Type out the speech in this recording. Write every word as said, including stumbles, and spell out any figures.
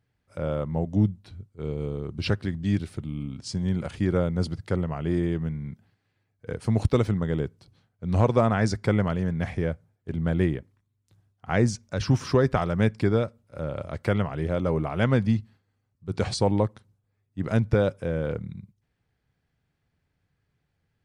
موجود بشكل كبير في السنين الأخيرة. الناس بتتكلم عليه من في مختلف المجالات. النهاردة أنا عايز أتكلم عليه من ناحية المالية. عايز أشوف شوية علامات كده أتكلم عليها. لو العلامة دي بتحصل لك يبقى أنت